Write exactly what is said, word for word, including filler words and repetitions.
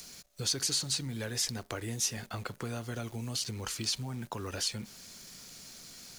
Los sexos son similares en apariencia, aunque puede haber algunos dimorfismo en coloración.